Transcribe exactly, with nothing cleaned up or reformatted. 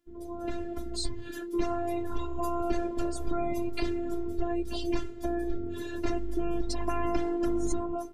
Once my heart was breaking like you, but the times of